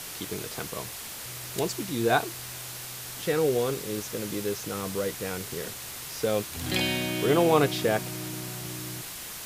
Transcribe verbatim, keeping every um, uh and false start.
keeping the tempo. Once we do that, channel one is going to be this knob right down here. So we're going to want to check